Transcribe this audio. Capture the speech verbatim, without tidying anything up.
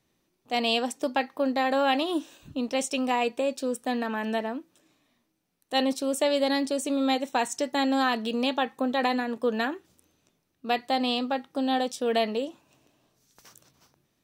తను ఏ వస్తువు పట్టుకుంటాడో అని ఇంట్రెస్టింగ్గా అయితే చూస్తున్నాం అందరం. తను చూసే విధానం చూసి మేమైతే ఫస్ట్ తను ఆ గిన్నె పట్టుకుంటాడని అనుకున్నాం. బట్ తను ఏం పట్టుకున్నాడో చూడండి.